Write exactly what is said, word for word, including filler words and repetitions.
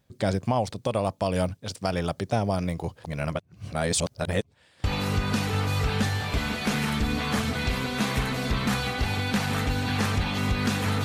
tykkää sit mausta todella paljon ja sit välillä pitää vaan niinku nämä isot tähdet.